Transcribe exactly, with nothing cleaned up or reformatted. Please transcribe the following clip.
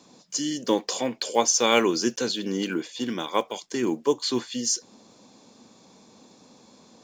Sorti dans trente-trois salles aux États-Unis, le film a rapporté au box-office